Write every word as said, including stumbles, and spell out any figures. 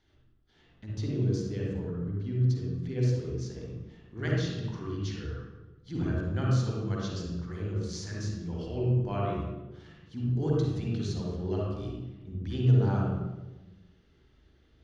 Antinous therefore rebuked him fiercely, saying, "Wretched creature, you have not so much as a grain of sense in your whole body. You ought to think yourself lucky in being allowed